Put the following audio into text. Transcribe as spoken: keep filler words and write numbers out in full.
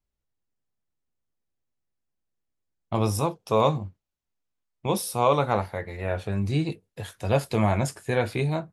آه، بالظبط اه. بص هقولك على حاجة، هي عشان دي اختلفت مع ناس كتيرة فيها،